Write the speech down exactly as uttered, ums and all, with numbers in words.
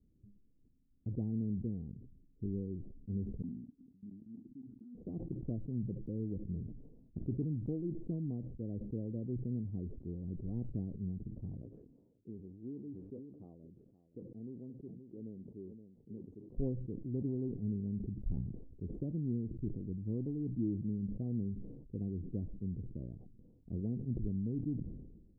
a guy named Dan, who is in his twenties. Soft depression, but bear with me. After getting bullied so much that I failed everything in high school, I dropped out and went to college. It was a really shit college that anyone could get into, and it was a course that literally anyone could pass. For seven years, people would verbally abuse me and tell me that I was destined to fail. I went into a major